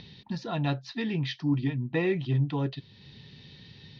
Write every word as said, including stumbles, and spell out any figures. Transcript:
Das Ergebnis einer Zwillingsstudie in Belgien deutet